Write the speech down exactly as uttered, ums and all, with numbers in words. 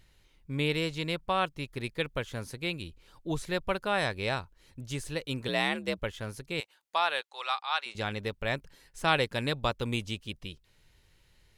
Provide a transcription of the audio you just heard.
मेरे जनेहे भारती क्रिकट प्रशंसकें गी उसलै भड़काया गेआ जिसलै इंग्लैंड दे प्रशंसकें भारत कोला हारी जाने दे परैंत्त साढ़े कन्नै बदतमीजी कीती।